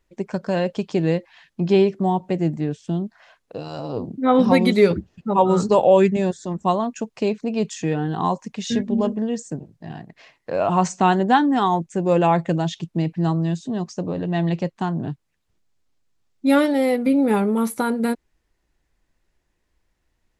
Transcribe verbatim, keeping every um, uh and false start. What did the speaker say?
kaka kekiri geyik muhabbet ediyorsun. Ee, Havuza havuz gidiyor falan. Havuzda oynuyorsun falan, çok keyifli geçiyor yani. Altı Hı kişi hı. bulabilirsin yani. Ee, hastaneden mi altı böyle arkadaş gitmeyi planlıyorsun, yoksa böyle memleketten mi? Yani bilmiyorum hastaneden